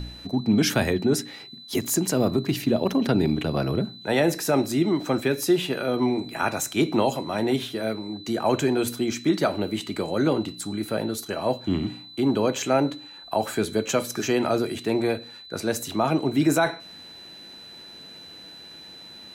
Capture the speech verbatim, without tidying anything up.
guten Mischverhältnis. Jetzt sind es aber wirklich viele Autounternehmen mittlerweile, oder? Naja, insgesamt sieben von vierzig. Ähm, ja, das geht noch, meine ich. Ähm, die Autoindustrie spielt ja auch eine wichtige Rolle und die Zulieferindustrie auch mhm. in Deutschland, auch fürs Wirtschaftsgeschehen. Also ich denke, das lässt sich machen. Und wie gesagt,